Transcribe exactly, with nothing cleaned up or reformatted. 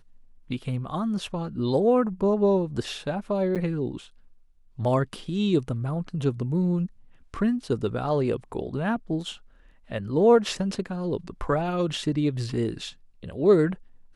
became on the spot Lord Bobo of the Sapphire Hills, Marquis of the Mountains of the Moon, Prince of the Valley of Golden Apples, and Lord Sensical of the proud city of Ziz. In a word,